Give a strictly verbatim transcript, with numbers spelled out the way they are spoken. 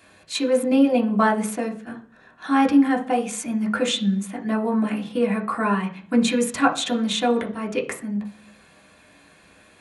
She was kneeling by the sofa, hiding her face in the cushions that no one might hear her cry, when she was touched on the shoulder by Dixon.